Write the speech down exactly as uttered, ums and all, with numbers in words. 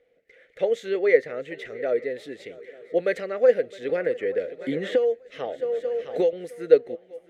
同时，我也常常去强调一件事情，我们常常会很直观的觉得营收好，公司的股